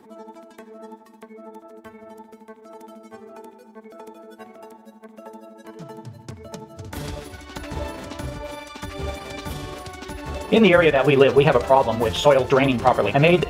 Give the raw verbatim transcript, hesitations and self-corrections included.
In the area that we live, we have a problem with soil draining properly. I made